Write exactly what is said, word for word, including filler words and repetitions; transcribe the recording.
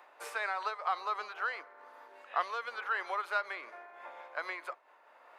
Saying I live, I'm living the dream. I'm living the dream. What does that mean? That means